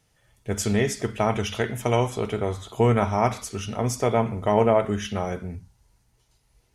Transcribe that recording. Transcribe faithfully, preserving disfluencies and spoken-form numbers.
Der zunächst geplante Streckenverlauf sollte das Groene Hart zwischen Amsterdam und Gouda durchschneiden.